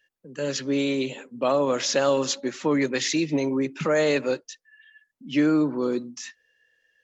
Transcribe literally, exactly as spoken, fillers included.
And as we bow ourselves before you this evening, we pray that you would